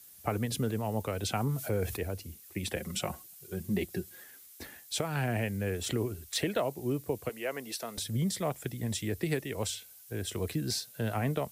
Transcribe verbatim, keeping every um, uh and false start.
parlamentsmedlemmer om at gøre det samme. Det har de fleste af dem så nægtet. Så har han slået teltet op ude på premierministerens vinslot, fordi han siger, at det her det er også Slovakiets ejendom.